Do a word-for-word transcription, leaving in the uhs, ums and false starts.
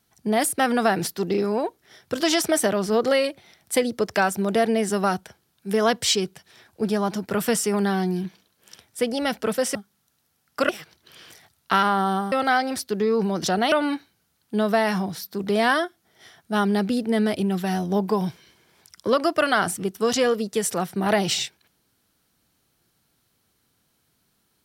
Dnes jsme v novém studiu, protože jsme se rozhodli celý podcast modernizovat, vylepšit, udělat ho profesionální. Sedíme v profesionálním a profesionálním studiu v Modřanech. Krom nového studia vám nabídneme i nové logo. Logo pro nás vytvořil Vítězslav Mareš.